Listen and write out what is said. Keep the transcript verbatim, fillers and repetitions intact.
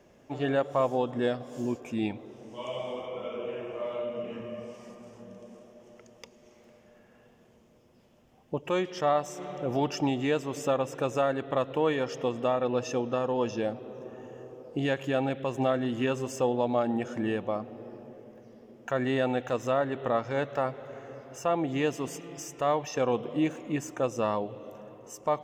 Євангелія Павла Луки. У той час вучні Єзуса розказали про тое, що здарилося ў дарозе, і як яны пазналі Єзуса ў ламанні хлеба. Калі яны казалі пра гэта, сам Єзус стаў сярод іх і сказаў: